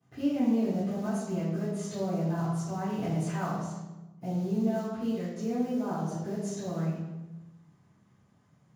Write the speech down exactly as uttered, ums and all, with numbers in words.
Peter knew that there must be a good story about Spotty and his house, and you know Peter dearly loves a good story.